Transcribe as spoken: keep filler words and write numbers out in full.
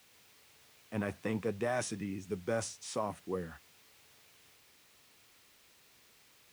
And I think Audacity is the best software.